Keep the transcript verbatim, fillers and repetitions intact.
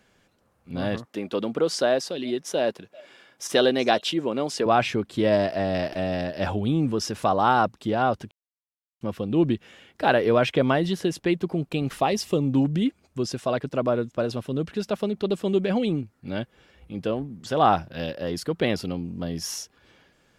Né? Uhum. Tem todo um processo ali, etcétera. Se ela é negativa ou não, se eu acho que é, é, é, é ruim você falar, porque, ah, eu tô uma fandub, cara, eu acho que é mais desrespeito com quem faz fandub, você falar que o trabalho parece uma fandub, porque você tá falando que toda fandub é ruim, né? Então, sei lá, é, é isso que eu penso, não, mas...